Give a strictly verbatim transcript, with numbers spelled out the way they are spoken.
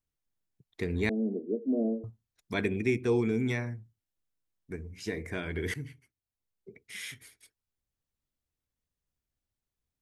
Trần gian là một giấc mơ. Bà đừng có đi tu nữa nha, đừng dạy khờ được.